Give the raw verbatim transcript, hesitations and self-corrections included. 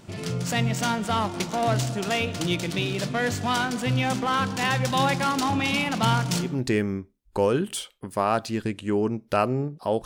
Send your sons off before it's too late, and you can be the first ones in your block to have your boy come home in a box. Neben dem Gold war die Region dann auch